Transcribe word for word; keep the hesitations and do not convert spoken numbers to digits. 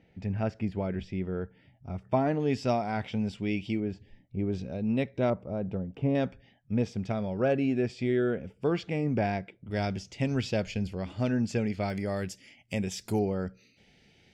Huskies wide receiver. Uh, finally saw action this week. He was he was uh, nicked up uh, during camp, missed some time already this year. First game back, grabs ten receptions for one hundred seventy-five yards and a score.